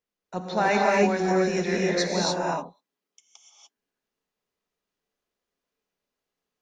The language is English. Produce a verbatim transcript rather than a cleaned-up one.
Applied for the theater as well.